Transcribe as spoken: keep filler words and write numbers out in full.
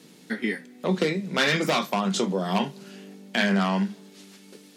are here. Okay, my name is Alfonso Brown, and um,